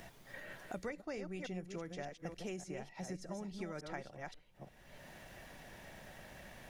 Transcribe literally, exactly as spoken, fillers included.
A breakaway region of Georgia, Abkhazia, has its own hero title.